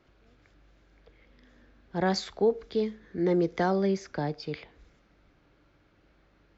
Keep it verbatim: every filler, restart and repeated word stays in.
раскопки на металлоискатель